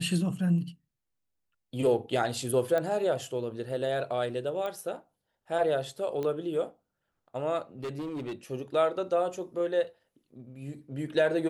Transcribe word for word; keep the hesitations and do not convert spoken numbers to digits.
Şizofrenlik. Yok yani şizofren her yaşta olabilir. Hele eğer ailede varsa her yaşta olabiliyor. Ama dediğim gibi çocuklarda daha çok böyle büyük- büyüklerde